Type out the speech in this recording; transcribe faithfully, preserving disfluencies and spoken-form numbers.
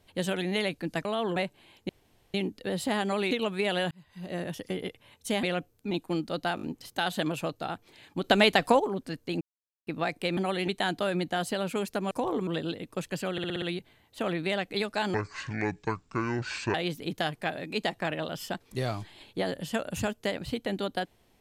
ja se oli neljäkymmentä laulua, niin sehän oli silloin vielä, sehän vielä niin kuin tota, sitä asemasotaa, mutta meitä koulutettiin, vaikkei meillä oli mitään toimintaa siellä Suistamo kolme, koska se oli, se oli vielä jokainen Itä, Itä-Karjalassa. Yeah. Ja se, se, sitten tuota,